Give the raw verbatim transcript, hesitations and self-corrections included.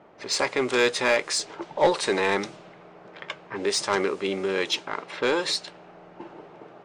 For second vertex, Alt and M, and this time it will be merge at first.